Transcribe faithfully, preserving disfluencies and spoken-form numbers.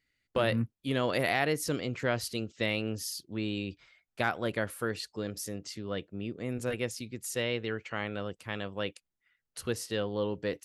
But, mm-hmm. you know, it added some interesting things. We got like our first glimpse into like mutants, I guess you could say. They were trying to like kind of like twist it a little bit